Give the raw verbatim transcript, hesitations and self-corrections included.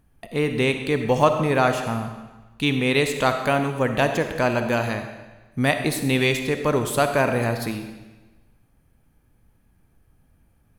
ਇਹ ਦੇਖ ਕੇ ਬਹੁਤ ਨਿਰਾਸ਼ ਹਾਂ ਕਿ ਮੇਰੇ ਸਟਾਕਾਂ ਨੂੰ ਵੱਡਾ ਝਟਕਾ ਲੱਗਾ ਹੈ। ਮੈਂ ਇਸ ਨਿਵੇਸ਼ 'ਤੇ ਭਰੋਸਾ ਕਰ ਰਿਹਾ ਸੀ।